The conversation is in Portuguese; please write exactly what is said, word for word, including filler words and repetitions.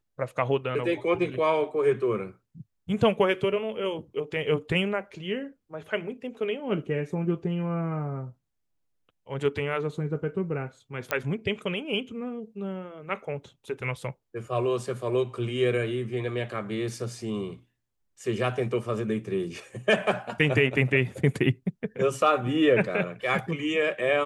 para ficar rodando. Você tem conta em qual corretora? Então, corretora eu, não, eu, eu, tenho, eu tenho na Clear, mas faz muito tempo que eu nem olho, que é essa onde eu tenho a onde eu tenho as ações da Petrobras. Mas faz muito tempo que eu nem entro na, na, na conta, pra você ter noção. Você falou, você falou Clear aí, vem na minha cabeça assim, você já tentou fazer day trade? Tentei, tentei, tentei. Eu sabia, cara, que a Clear é